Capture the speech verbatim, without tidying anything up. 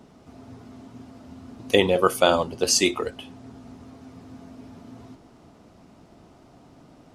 They never found the secret.